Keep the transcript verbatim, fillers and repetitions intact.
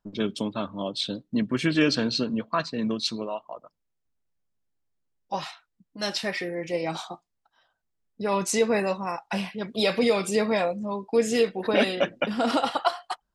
这个中餐很好吃。你不去这些城市，你花钱你都吃不到好的。哇，那确实是这样。有机会的话，哎呀，也也不有机会了，我估计不会。